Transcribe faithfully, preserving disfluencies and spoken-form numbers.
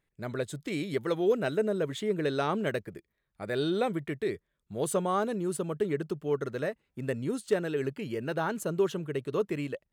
நம்மள சுத்தி எவ்வளவோ நல்ல நல்ல விஷயங்கள் எல்லாம் நடக்குது, அதெல்லாம் விட்டுட்டு மோசமான நியூஸ மட்டும் எடுத்துப் போடுறதுல இந்த நியூஸ் சேனல்களுக்கு என்னதான் சந்தோஷம் கிடைக்குதோ தெரியல.